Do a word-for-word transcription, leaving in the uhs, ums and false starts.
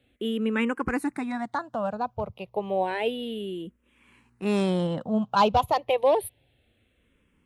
Y me imagino que por eso es que llueve tanto, ¿verdad? Porque como hay, eh, un- hay bastante bosque,